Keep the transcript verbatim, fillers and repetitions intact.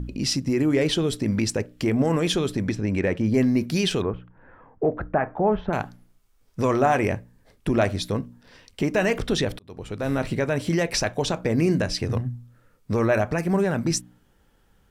εισιτηρίου για είσοδο στην πίστα και μόνο είσοδο στην πίστα την Κυριακή, γενική είσοδος, οκτακόσια δολάρια τουλάχιστον, και ήταν έκπτωση αυτό το ποσό. Ήταν, αρχικά ήταν χίλια εξακόσια πενήντα σχεδόν mm. δολάρια, απλά και μόνο για να μπει.